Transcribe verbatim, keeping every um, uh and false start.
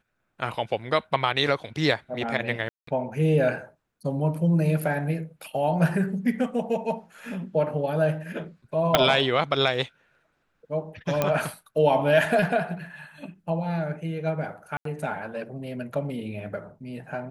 อ่าของผมก็ประมาณนี้แล้วของพี่อะประมาณนี้มีแผนยังไงของพี่อะสมมติพรุ่งนี้แฟนพี่ท้องเลยปวดหัวเลยก็ บันไลอยู่วะบันไลก็ก็อ่วมเลยเพราะว่าพี่ก็แบบค่าใช้จ่ายอะไรพวกนี้มันก็มีไงแบบมีทั้ง